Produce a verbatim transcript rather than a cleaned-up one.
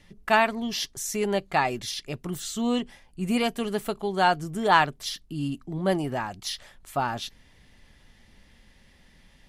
Carlos Sena Caires é professor e diretor da Faculdade de Artes e Humanidades. Faz